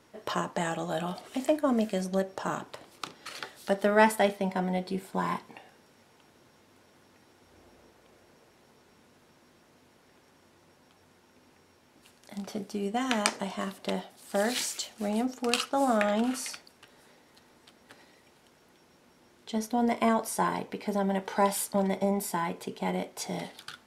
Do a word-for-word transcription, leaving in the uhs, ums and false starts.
pop out a little. I think I'll make his lip pop. But the rest I think I'm going to do flat. And to do that, I have to first reinforce the lines just on the outside, because I'm going to press on the inside to get it to